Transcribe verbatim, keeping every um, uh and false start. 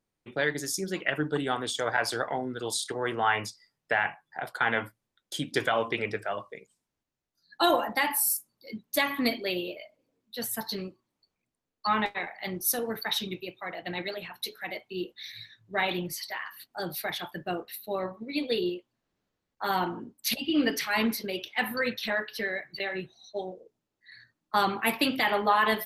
player, because it seems like everybody on the show has their own little storylines that have kind of keep developing and developing. Oh, that's definitely just such an honor and so refreshing to be a part of. And I really have to credit the writing staff of Fresh Off the Boat for really um, taking the time to make every character very whole. Um, I think that a lot of